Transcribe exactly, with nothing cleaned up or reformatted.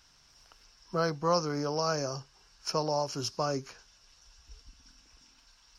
My brother Elijah fell off his bike.